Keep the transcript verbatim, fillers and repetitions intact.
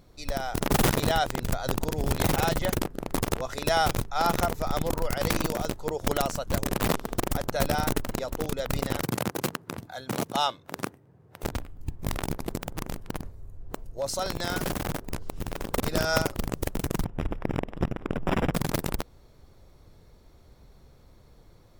إلى خلاف فأذكره لحاجة، وخلاف آخر فأمر عليه وأذكر خلاصته حتى لا يطول بنا المقام. وصلنا إلى